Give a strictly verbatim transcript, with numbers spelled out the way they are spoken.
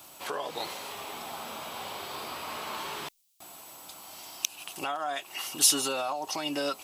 problem. Alright, this is uh, all cleaned up.